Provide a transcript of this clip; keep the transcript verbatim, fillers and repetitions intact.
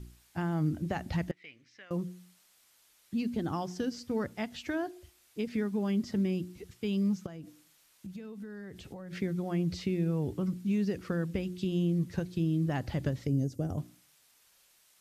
um, that type of thing. So you can also store extra if you're going to make things like yogurt, or if you're going to use it for baking, cooking, that type of thing as well.